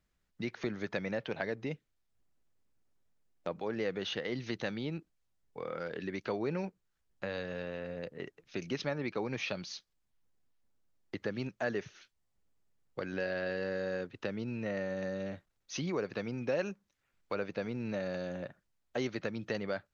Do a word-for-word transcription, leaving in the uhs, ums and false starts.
ليك في الفيتامينات والحاجات دي؟ طب قول لي يا باشا، ايه الفيتامين و- اللي بيكونه آه، في الجسم، يعني اللي بيكونه الشمس؟ فيتامين ألف، ولا فيتامين آه، سي، ولا فيتامين د، ولا فيتامين آه، أي فيتامين تاني بقى؟